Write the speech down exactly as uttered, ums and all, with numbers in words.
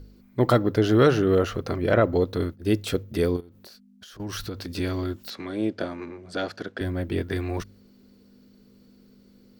Ну, как бы ты живешь, живешь, вот там я работаю, дети что-то делают, Шур что-то делает, мы там завтракаем, обедаем, уж